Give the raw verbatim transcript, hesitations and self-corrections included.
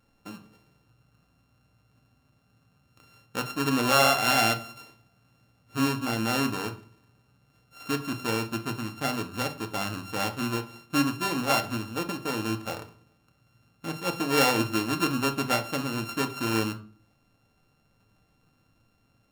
Let's get in the law ask, who is my neighbor? Scripture says because he was trying to justify himself, he was, he was doing what? He was looking for a loophole. That's, that's what we always do. We just look about something in Scripture and